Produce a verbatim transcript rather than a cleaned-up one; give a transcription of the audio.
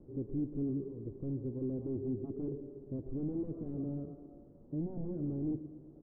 The people, the friends of Allah, those who zikr, that when Allah Ta'ala, any ni'mah